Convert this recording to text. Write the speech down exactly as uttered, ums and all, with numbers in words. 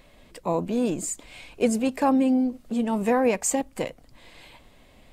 obese, it's becoming, you know, very accepted.